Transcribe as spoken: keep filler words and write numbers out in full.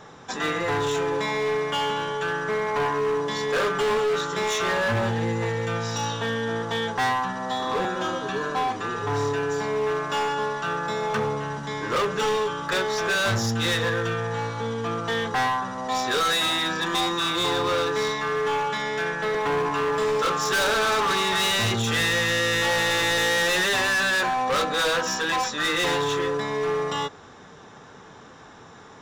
встречу с тобой встречались много месяц, но вдруг, как в сказке, все изменилось. Тот самый вечер погасли свечи,